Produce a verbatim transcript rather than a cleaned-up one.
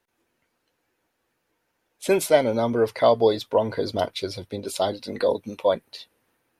Since then a number of Cowboys-Broncos matches have been decided in Golden Point.